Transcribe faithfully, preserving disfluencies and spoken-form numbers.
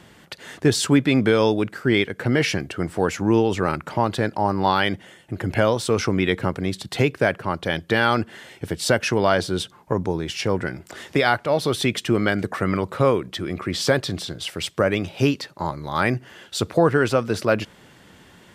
This sweeping bill would create a commission to enforce rules around content online and compel social media companies to take that content down if it sexualizes or bullies children. The act also seeks to amend the criminal code to increase sentences for spreading hate online. Supporters of this legislation